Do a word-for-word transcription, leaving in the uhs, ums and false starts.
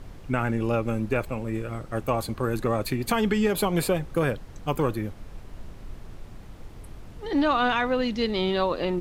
nine eleven. Definitely our, our thoughts and prayers go out to you. Tanya B, you have something to say? Go ahead. I'll throw it to you. No, I really didn't, you know, and